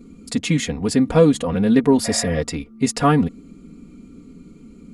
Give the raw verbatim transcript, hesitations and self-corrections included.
Constitution was imposed on an illiberal society is timely.